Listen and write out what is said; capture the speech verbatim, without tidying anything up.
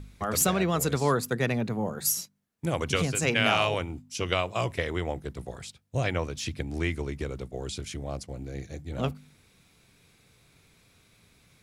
If somebody wants voice. a divorce, they're getting a divorce. No, but Joe says no, no, and she'll go, okay, we won't get divorced. Well, I know that she can legally get a divorce if she wants one. They, you know. Look.